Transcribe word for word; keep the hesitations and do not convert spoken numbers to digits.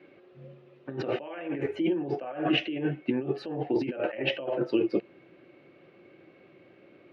Unser vorrangiges Ziel muss darin bestehen, die Nutzung fossiler Brennstoffe zurückzudrängen.